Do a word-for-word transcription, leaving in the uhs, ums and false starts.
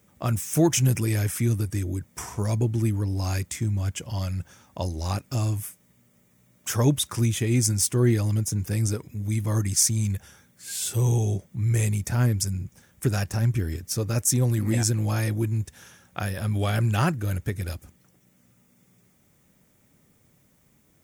Unfortunately, I feel that they would probably rely too much on a lot of tropes, cliches, and story elements and things that we've already seen so many times in for that time period. So that's the only reason yeah. why I wouldn't, I, I'm why I'm not going to pick it up.